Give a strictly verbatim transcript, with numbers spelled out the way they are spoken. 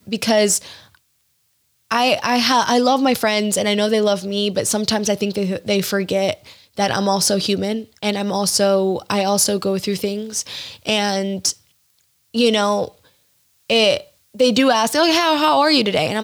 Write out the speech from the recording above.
because I I ha- I love my friends and I know they love me, but sometimes I think they they forget that I'm also human and I'm also I also go through things, and you know, it they do ask, oh, how how are you today? And I'm